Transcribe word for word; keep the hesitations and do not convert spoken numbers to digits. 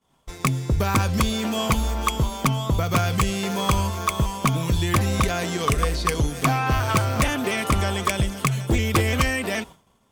Bàbá mímọ́, bàbá mímọ́, mo lè rí ayọ̀ rẹ ṣe o bàbá. Dem dey tingalingalin, we dey make dem.